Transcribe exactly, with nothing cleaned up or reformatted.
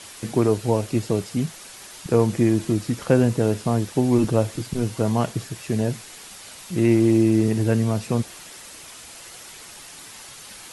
God of War qui est sorti. Donc, euh, c'est aussi très intéressant. Je trouve le graphisme vraiment exceptionnel et les animations